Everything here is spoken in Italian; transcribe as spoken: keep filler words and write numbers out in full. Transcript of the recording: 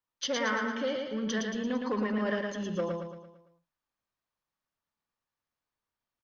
C'è anche un giardino commemorativo.